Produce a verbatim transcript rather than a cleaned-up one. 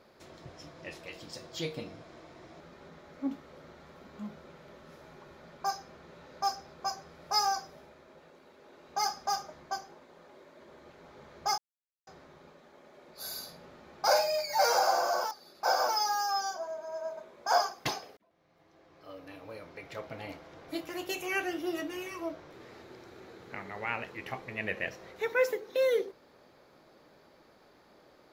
That's because she's a chicken. Big open hand. You gotta get out of here now. I don't know why I let you talk me into this. It wasn't me.